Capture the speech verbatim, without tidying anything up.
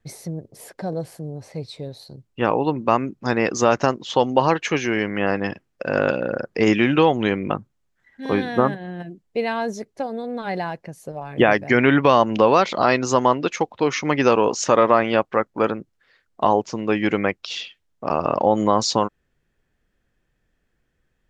isim skalasını seçiyorsun? Ya oğlum ben hani zaten sonbahar çocuğuyum yani. Ee, Eylül doğumluyum ben. O yüzden Ha, birazcık da onunla alakası var ya gibi. gönül bağım da var. Aynı zamanda çok da hoşuma gider o sararan yaprakların altında yürümek. Aa, ondan sonra